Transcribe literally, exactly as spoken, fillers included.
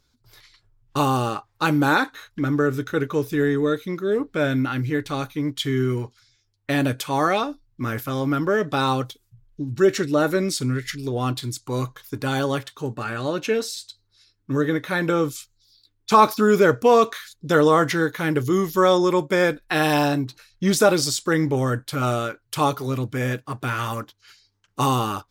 Uh, I'm Mac, member of the Critical Theory Working Group, and I'm here talking to Anna Tara, my fellow member, about Richard Levin's and Richard Lewontin's book, The Dialectical Biologist. And we're going to kind of talk through their book, their larger kind of oeuvre a little bit, and use that as a springboard to talk a little bit about uh,